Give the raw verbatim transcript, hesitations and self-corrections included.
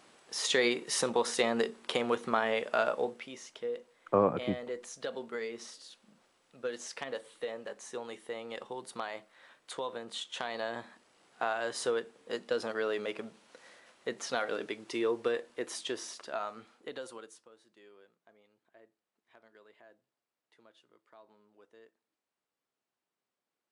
straight simple stand that came with my uh, old piece kit. Oh, okay. And it's double braced, but it's kind of thin. That's the only thing. It holds my twelve inch China, uh, so it, it doesn't really make a, it's not really a big deal, but it's just, um, it does what it's supposed to do. I mean, I haven't really had too much of a problem with it.